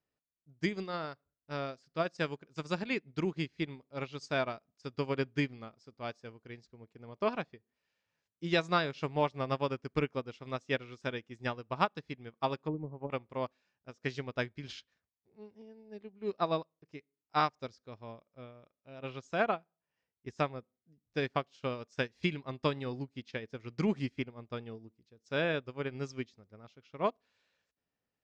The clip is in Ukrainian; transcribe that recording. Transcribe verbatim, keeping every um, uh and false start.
дивна е, ситуація в Україні. Це взагалі другий фільм режисера. Це доволі дивна ситуація в українському кінематографі. І я знаю, що можна наводити приклади, що в нас є режисери, які зняли багато фільмів, але коли ми говоримо про, скажімо так, більш, я не люблю, але такі авторського е, режисера, і саме той факт, що це фільм Антоніо Лукіча, і це вже другий фільм Антоніо Лукіча, це доволі незвично для наших широт.